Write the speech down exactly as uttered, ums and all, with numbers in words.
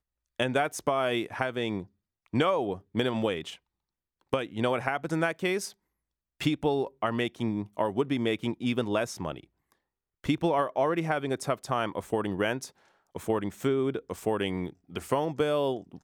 And that's by having no minimum wage. But you know what happens in that case? People are making or would be making even less money. People are already having a tough time affording rent, affording food, affording the phone bill,